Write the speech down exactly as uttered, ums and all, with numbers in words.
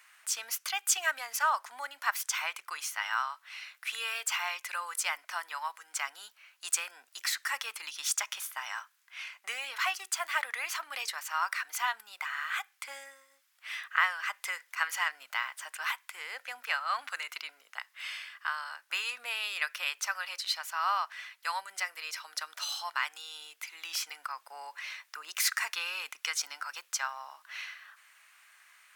짐 스트레칭하면서 굿모닝 팝스 잘 듣고 있어요. 귀에 잘 들어오지 않던 영어 문장이 이젠 익숙하게 들리기 시작했어요. 늘 활기찬 하루를 선물해줘서 감사합니다. 하트. 아유, 하트 감사합니다. 저도 하트 뿅뿅 보내드립니다. 어, 매일매일 이렇게 애청을 해주셔서 영어 문장들이 점점 더 많이 들리시는 거고 또 익숙하게 느껴지는 거겠죠.